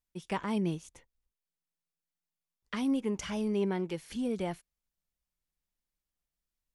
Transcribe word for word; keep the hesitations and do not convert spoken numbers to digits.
sich geeinigt. Einigen Teilnehmern gefiel der